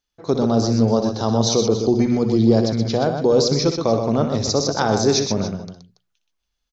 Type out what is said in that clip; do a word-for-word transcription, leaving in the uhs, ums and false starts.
کدام از این نقاط تماس را به خوبی مدیریت می‌کرد باعث می‌شد کارکنان احساس ارزش کنند.